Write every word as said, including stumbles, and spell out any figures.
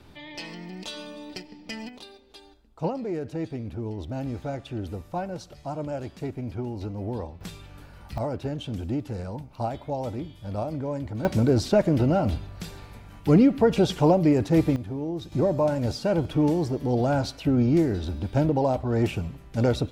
Columbia Taping Tools manufactures the finest automatic taping tools in the world. Our attention to detail, high quality, and ongoing commitment is second to none. When you purchase Columbia Taping Tools, you're buying a set of tools that will last through years of dependable operation and are supported